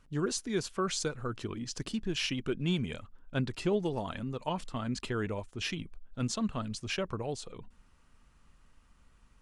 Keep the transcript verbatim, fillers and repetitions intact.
Eurystheus first set Hercules to keep his sheep at Nemea, and to kill the lion that ofttimes carried off the sheep, and sometimes the shepherd also.